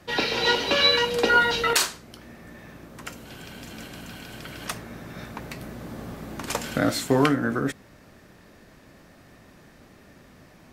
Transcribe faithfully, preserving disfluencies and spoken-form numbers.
Fast forward and reverse.